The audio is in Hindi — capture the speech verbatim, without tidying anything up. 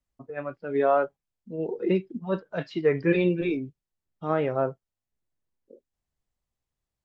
पे मतलब यार वो एक बहुत अच्छी जगह, ग्रीनरी। हाँ यार।